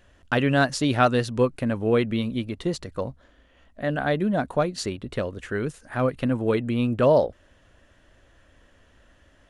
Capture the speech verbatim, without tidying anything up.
I do not see how this book can avoid being egotistical, and I do not quite see, to tell the truth, how it can avoid being dull.